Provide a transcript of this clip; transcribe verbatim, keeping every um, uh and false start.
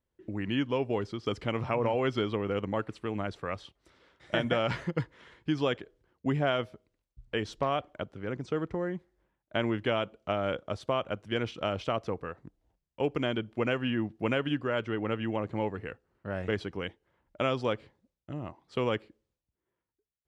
we need low voices. That's kind of how it always is over there. The market's real nice for us. And uh, he's like, we have a spot at the Vienna Conservatory, and we've got uh, a spot at the Vienna uh, Staatsoper, open-ended. Whenever you whenever you graduate, whenever you want to come over here, right? Basically. And I was like, oh, so like,